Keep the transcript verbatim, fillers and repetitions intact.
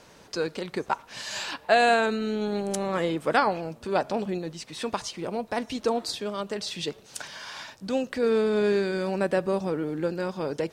quelque part. Euh, et voilà, on peut attendre une discussion particulièrement palpitante sur un tel sujet. Donc, euh, on a d'abord l'honneur d'accueillir